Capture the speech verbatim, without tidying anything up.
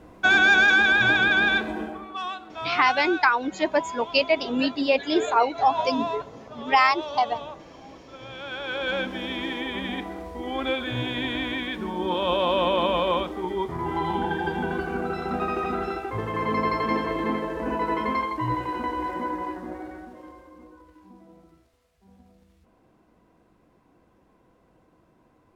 Haven Township is located immediately south of the Grand Haven.